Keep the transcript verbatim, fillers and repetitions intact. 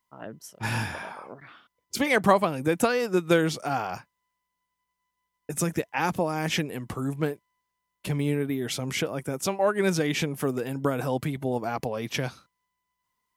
I'm so whatever. Speaking of profiling, did I tell you that there's uh it's like the Appalachian Improvement Community or some shit like that, some organization for the inbred hill people of Appalachia.